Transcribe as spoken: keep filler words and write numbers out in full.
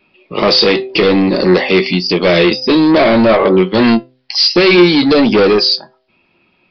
ɣas akken lḥif itbeɛ-iten, meɛna ɣelben-t s tayri yellan gar-asen.